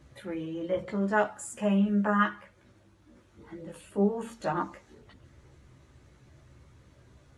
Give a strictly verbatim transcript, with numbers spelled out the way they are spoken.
Three little ducks came back, and the fourth duck